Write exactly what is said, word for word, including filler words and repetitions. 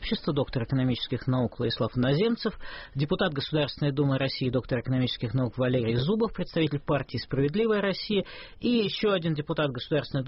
общества, доктор экономических наук Владислав Иноземцев, депутат Государственной Думы России, доктор экономических наук Валерий Зубов, представитель партии «Справедливая Россия», и еще один депутат Государственной Думы